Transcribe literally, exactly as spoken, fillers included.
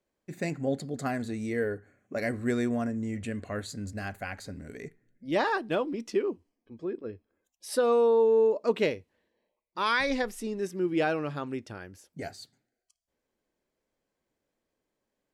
I think multiple times a year, like I really want a new Jim Parsons, Nat Faxon movie. Yeah, no, me too. Completely. So, okay. I have seen this movie, I don't know how many times. Yes.